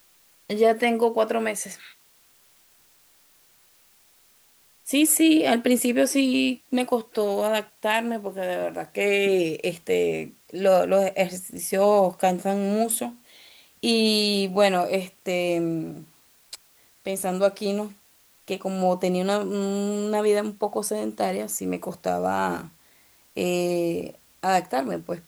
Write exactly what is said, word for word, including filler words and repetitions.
Ya tengo cuatro meses. Sí, sí, al principio sí me costó adaptarme porque de verdad que este, lo- los ejercicios cansan mucho. Y bueno, este, mm, pensando aquí, ¿no? Que como tenía una, una vida un poco sedentaria, sí me costaba eh, adaptarme, pues.